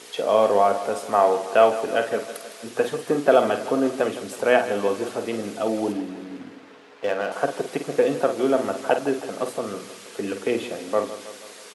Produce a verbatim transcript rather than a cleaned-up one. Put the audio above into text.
اتش ار وقعدت اسمع وبتاع، وفي الاخر انت شفت انت لما تكون انت مش مستريح للوظيفه دي من اول، يعني حتى التكنيكال انترفيو لما تحدد كان اصلا في اللوكيشن برضه